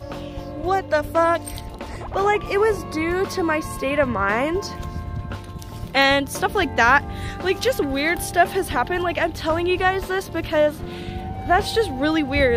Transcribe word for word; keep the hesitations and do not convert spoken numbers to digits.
What the fuck? But like, it was due to my state of mind and stuff like that. Like, just weird stuff has happened. Like, I'm telling you guys this because that's just really weird.